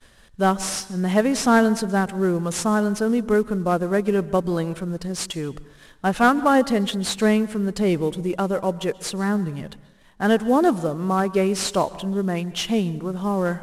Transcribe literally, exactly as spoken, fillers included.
Thus, in the heavy silence of that room, a silence only broken by the regular bubbling from the test tube, I found my attention straying from the table to the other objects surrounding it, and at one of them my gaze stopped and remained chained with horror.